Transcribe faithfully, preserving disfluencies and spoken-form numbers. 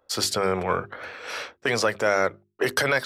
system or things like that. It connects